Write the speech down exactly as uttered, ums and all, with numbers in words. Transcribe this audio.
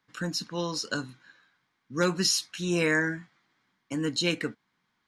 principles of Robespierre and the Jacobins.